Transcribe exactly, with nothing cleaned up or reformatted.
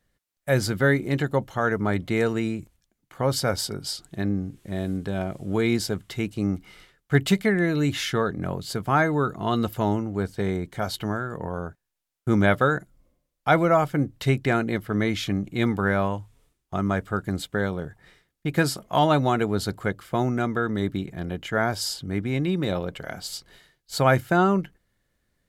as a very integral part of my daily processes and and uh, ways of taking particularly short notes. If I were on the phone with a customer or whomever, I would often take down information in Braille on my Perkins Brailler because all I wanted was a quick phone number, maybe an address, maybe an email address. So I found